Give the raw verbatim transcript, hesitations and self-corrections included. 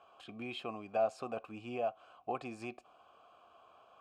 contribution with us so that we hear what is it